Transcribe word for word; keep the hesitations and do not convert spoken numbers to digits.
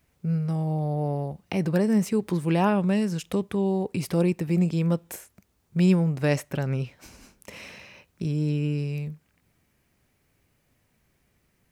Но е добре да не си го позволяваме, защото историите винаги имат минимум две страни. И